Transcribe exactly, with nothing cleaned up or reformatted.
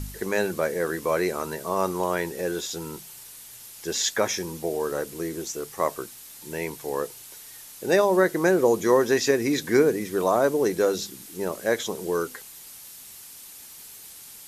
recommended by everybody on the online Edison discussion board, I believe is the proper name for it. And they all recommended old George. They said he's good, he's reliable, he does, you know, excellent work.